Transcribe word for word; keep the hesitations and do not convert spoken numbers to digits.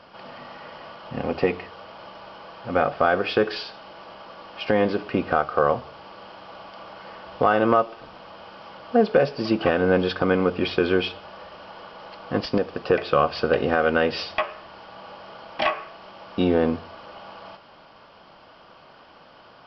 And we'll take about five or six strands of peacock herl, line them up as best as you can, and then just come in with your scissors and snip the tips off so that you have a nice even